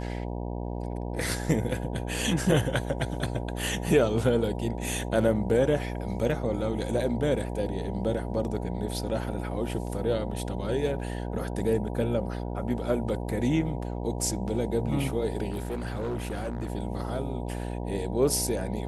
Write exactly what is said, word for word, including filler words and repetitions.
يلا لكن انا امبارح امبارح ولا أول... لا امبارح تاني امبارح برضه كان نفسي رايحه للحواوشي بطريقه مش طبيعيه. رحت جاي مكلم حبيب قلبك كريم، اقسم بالله جاب لي مم. شويه رغيفين حواوشي عندي في المحل. إيه، بص يعني